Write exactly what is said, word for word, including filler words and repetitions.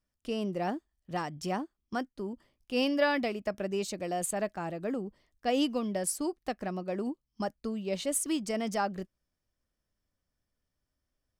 ಕೇಂದ್ರ, ರಾಜ್ಯ ಮತ್ತು ಕೇಂದ್ರಾಡಳಿತ ಪ್ರದೇಶಗಳ ಸರಕಾರಗಳು ಕೈಗೊಂಡ ಸೂಕ್ತ ಕ್ರಮಗಳು ಮತ್ತು ಯಶಸ್ವಿ ಜನಜಾಗೃತಿ